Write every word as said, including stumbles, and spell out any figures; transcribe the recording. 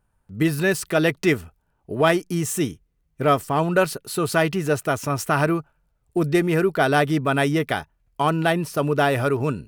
Business collective, वाइइसी र founders society जस्ता संस्थाहरू उद्यमीहरूका लागि बनाइएका अनलाइन समुदायहरू हुन्।